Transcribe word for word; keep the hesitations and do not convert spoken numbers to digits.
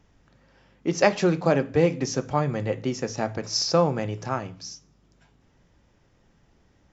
It's actually quite a big disappointment that this has happened so many times.